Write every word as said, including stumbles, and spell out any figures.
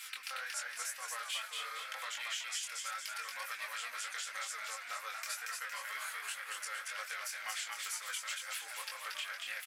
tutaj zainwestować w poważniejsze systemy antydronowe. Nie możemy za każdym razem do nawet czteropionowych różnego rodzaju latających maszyn wysyłać na szefów, bo to będzie nie